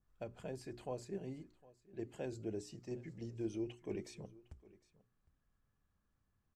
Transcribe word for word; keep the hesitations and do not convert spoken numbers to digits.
Après ces trois séries, les presses de la Cité publient deux autres collections.